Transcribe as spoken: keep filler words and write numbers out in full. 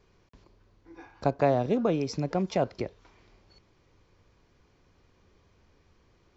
какая рыба есть на камчатке